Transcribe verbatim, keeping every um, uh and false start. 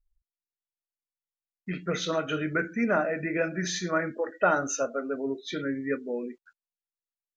Il personaggio di Bettina è di grandissima importanza per l'evoluzione di Diabolik.